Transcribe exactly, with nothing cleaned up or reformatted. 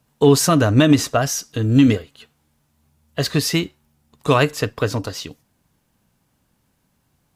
au sein d'un même espace numérique. Est-ce que c'est correct cette présentation ?